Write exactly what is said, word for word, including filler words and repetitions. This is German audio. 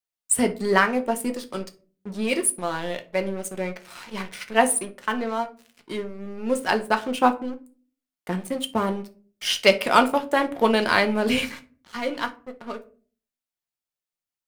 seit lange passiert ist und jedes Mal, wenn ich mir so denke: „Boah, ja, Stress, ich kann nicht mehr, ich muss alle Sachen schaffen", ganz entspannt, stecke einfach deinen Brunneneimer leer, einatmen, aus